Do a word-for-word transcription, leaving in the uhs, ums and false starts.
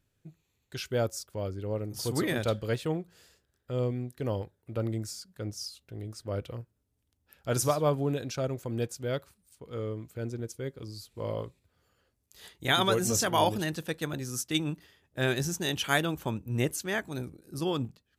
geschwärzt quasi. Da war dann eine kurze Sweet. Unterbrechung. Ähm, genau. Und dann ging's ganz, dann ging's weiter. Also das war aber wohl eine Entscheidung vom Netzwerk, äh, Fernsehnetzwerk. Also es war. Ja, aber es ist aber auch im Endeffekt ja mal dieses Ding. Äh, es ist eine Entscheidung vom Netzwerk und so und